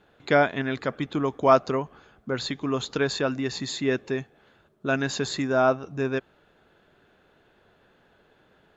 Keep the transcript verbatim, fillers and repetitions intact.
en el capítulo cuatro, versículos trece al diecisiete, la necesidad de